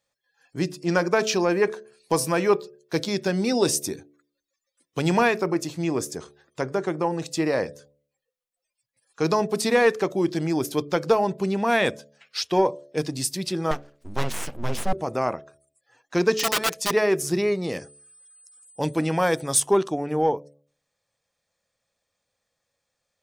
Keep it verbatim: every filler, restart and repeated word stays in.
Ведь иногда человек познает какие-то милости, понимает об этих милостях, тогда, когда он их теряет. Когда он потеряет какую-то милость, вот тогда он понимает, что это действительно большой подарок. Когда человек теряет зрение, он понимает, насколько у него